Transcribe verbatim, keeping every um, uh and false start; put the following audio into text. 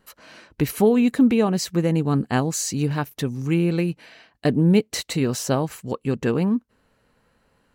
Before you can be honest with anyone else, you have to really admit to yourself what you're doing.